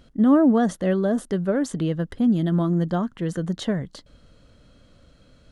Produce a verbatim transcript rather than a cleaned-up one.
nor was there less diversity of opinion among the doctors of the church.